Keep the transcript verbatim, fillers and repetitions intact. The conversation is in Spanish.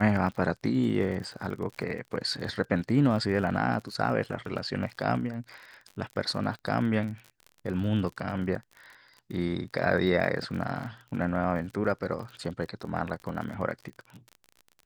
eh, para ti es algo que pues es repentino, así de la nada, tú sabes, las relaciones cambian, las personas cambian, el mundo cambia y cada día es una, una nueva aventura, pero siempre hay que tomarla con la mejor actitud.